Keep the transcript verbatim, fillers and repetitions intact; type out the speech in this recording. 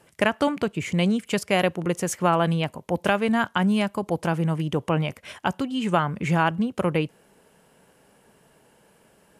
Kratom totiž není v České republice schválený jako potravina ani jako potravinový doplněk a tudíž vám žádný prodej